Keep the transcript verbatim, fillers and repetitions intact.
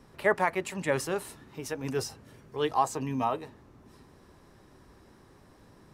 Care package from Joseph. He sent me this really awesome new mug.